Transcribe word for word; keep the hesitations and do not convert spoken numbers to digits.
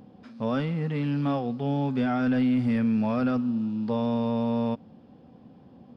غير المغضوب عليهم ولا الضالين.